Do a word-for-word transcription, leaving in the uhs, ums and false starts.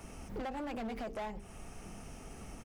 แล้วทำไมแกไม่เคยแจ้ง